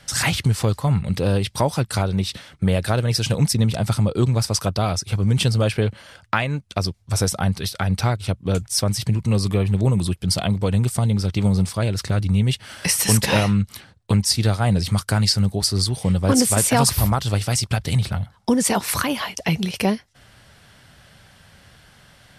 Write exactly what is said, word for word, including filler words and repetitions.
Das reicht mir vollkommen und äh, ich brauche halt gerade nicht mehr. Gerade wenn ich so schnell umziehe, nehme ich einfach immer irgendwas, was gerade da ist. Ich habe in München zum Beispiel ein, also was heißt ein, einen Tag, ich habe äh, zwanzig Minuten oder so, glaube ich, eine Wohnung gesucht. Ich bin zu einem Gebäude hingefahren, die haben gesagt, die Wohnungen sind frei, alles klar, die nehme ich. Ist das und, geil? Ähm, und ziehe da rein. Also ich mache gar nicht so eine große Suchrunde, weil es, es einfach ja so pragmatisch ist, weil ich weiß, ich bleibe da eh nicht lange. Und es ist ja auch Freiheit eigentlich, gell?